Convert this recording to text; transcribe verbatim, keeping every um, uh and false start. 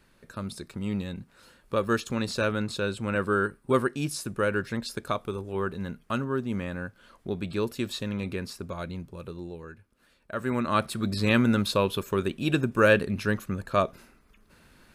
it comes to communion. But verse twenty-seven says, whenever whoever eats the bread or drinks the cup of the Lord in an unworthy manner will be guilty of sinning against the body and blood of the Lord. Everyone ought to examine themselves before they eat of the bread and drink from the cup.